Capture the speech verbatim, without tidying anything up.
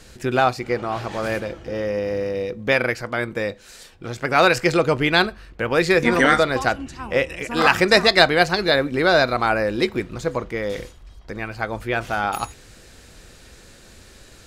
De un lado sí que no vamos a poder eh, ver exactamente los espectadores qué es lo que opinan, pero podéis ir diciendo un poquito en el chat. Eh, la gente decía que la primera sangre le iba a derramar el Liquid, no sé por qué tenían esa confianza.